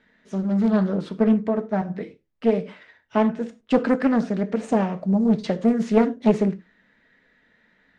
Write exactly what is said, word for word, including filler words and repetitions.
Estás mencionando algo súper importante que antes yo creo que no se le prestaba como mucha atención, es el